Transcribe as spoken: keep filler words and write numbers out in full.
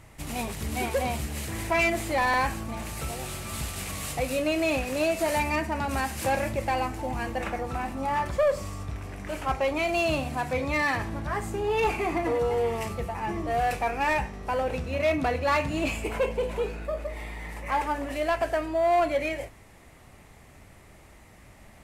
Nih, nih, nih. Fans ya. Nih. Kayak gini nih. Ini celengan sama masker kita langsung antar ke rumahnya. Cus. Terus H P-nya nih, H P-nya. Makasih. Tuh, kita antar karena kalau dikirim balik lagi. Alhamdulillah ketemu. Jadi